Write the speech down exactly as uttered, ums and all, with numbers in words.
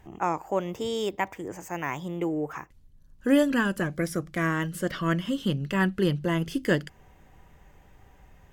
เอ่อคนที่นับถือศาสนาฮินดูค่ะเรื่องราวจากประสบการณ์สะท้อนให้เห็นการเปลี่ยนแปลงที่เกิด